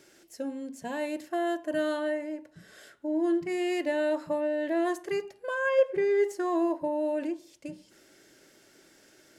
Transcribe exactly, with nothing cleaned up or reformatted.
zum Zeitvertreib. Und eh der Hol das drittmal blüht, so hol ich dich